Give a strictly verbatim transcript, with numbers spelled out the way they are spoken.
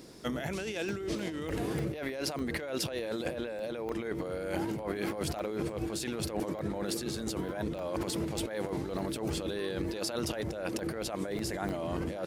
Er han med i alle løbene i øvrigt? Ja, vi er alle sammen. Vi kører alle tre, alle, alle, alle otte løb, øh, hvor, vi, hvor vi starter ud på, på Silverstone for godt en måneds tid siden, som vi vandt, og på, på Spa, hvor vi blev nummer to. Så det, det er os alle tre, der, der kører sammen hver eneste gang, og ja,